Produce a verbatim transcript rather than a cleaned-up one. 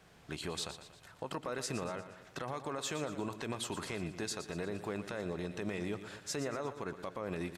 religiosa. Otro padre sinodal trajo a colación algunos temas urgentes a tener en cuenta en Oriente Medio, señalados por el Papa Benedicto